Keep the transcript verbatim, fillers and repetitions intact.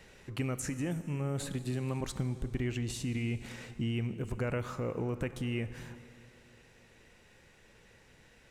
геноциде на Средиземноморском побережье Сирии и в горах Латакии.